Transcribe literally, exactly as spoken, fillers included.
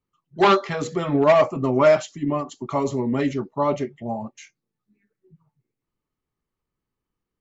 Work has been rough in the last few months because of a major project launch.